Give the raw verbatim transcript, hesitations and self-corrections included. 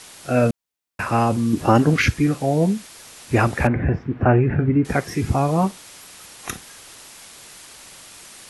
äh, wir haben Verhandlungsspielraum, wir haben keine festen Tarife wie die Taxifahrer.